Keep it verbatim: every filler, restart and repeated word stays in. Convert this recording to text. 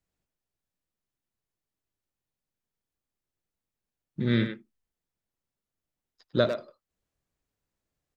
امم لا.